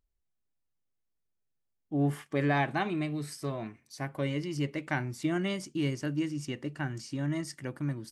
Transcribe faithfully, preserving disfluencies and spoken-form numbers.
Uf, pues la verdad a mí me gustó. Sacó diecisiete canciones y de esas diecisiete canciones creo que me gustaron